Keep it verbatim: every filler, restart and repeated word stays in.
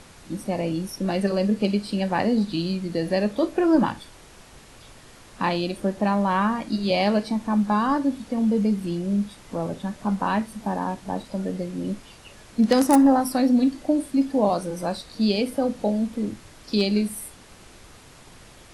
Não sei se era isso, mas eu lembro que ele tinha várias dívidas, era tudo problemático. Aí ele foi pra lá e ela tinha acabado de ter um bebezinho, tipo, ela tinha acabado de se separar, acabado de ter um bebezinho. Então são relações muito conflituosas. Acho que esse é o ponto que eles